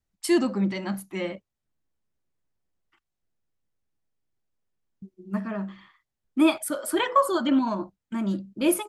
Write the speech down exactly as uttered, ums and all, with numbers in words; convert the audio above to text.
中毒みたいになってて、だから、ね、そ、それこそでも、何、冷静に